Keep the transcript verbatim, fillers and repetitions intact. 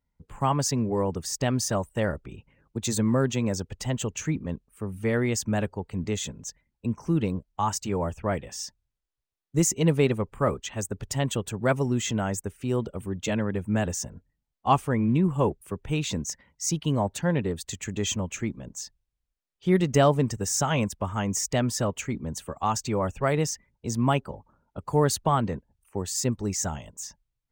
the promising world of stem cell therapy, which is emerging as a potential treatment for various medical conditions, including osteoarthritis. This innovative approach has the potential to revolutionize the field of regenerative medicine, offering new hope for patients seeking alternatives to traditional treatments. Here to delve into the science behind stem cell treatments for osteoarthritis is Michael, a correspondent for Simply Science.